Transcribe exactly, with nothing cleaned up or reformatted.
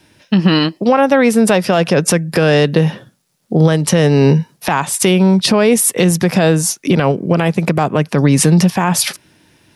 Mm-hmm. One of the reasons I feel like it's a good Lenten fasting choice is because, you know, when I think about like the reason to fast,